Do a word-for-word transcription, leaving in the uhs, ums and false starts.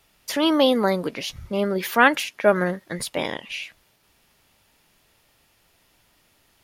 Three main languages, namely French, German and Spanish.